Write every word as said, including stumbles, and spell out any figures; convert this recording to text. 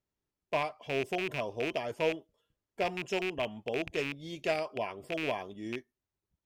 八號風球好大風，金鐘林寶徑依家橫風橫雨